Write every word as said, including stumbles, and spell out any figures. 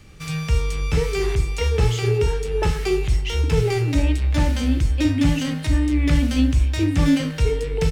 Il vaut mieux que tu le